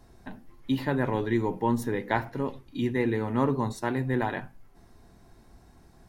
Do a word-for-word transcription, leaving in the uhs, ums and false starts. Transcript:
Hija de Rodrigo Ponce de Castro y de Leonor González de Lara.